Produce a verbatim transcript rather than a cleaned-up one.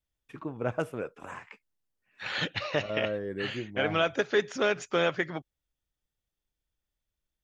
Fica o braço, velho. Traca. Ai, ele é demais. Era melhor ter feito isso antes, então eu fiquei